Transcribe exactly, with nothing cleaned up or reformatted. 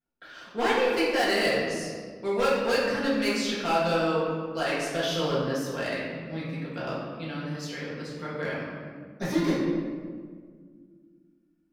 Why do you think that is? Or what what kind of makes Chicago, like, special in this way when we think about, you know, the history of this program? I think it